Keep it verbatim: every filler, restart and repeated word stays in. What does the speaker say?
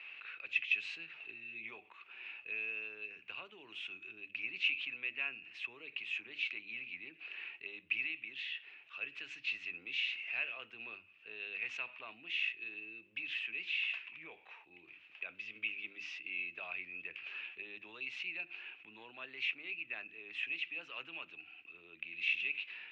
açıkçası e, yok. E, daha doğrusu e, geri çekilmeden sonraki süreçle ilgili e, birebir haritası çizilmiş, her adımı e, hesaplanmış e, bir süreç yok. Yani bizim bilgimiz e, dahilinde. E, dolayısıyla bu normalleşmeye giden e, süreç biraz adım adım e, gelişecek.